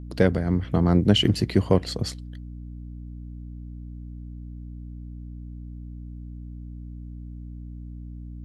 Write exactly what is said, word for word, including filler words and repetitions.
كتابة يا عم، احنا ما عندناش ام سي كيو خالص اصلا.